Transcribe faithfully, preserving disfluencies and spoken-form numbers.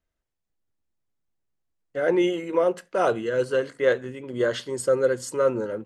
Yani mantıklı abi ya. Özellikle ya dediğin gibi yaşlı insanlar açısından da önemli.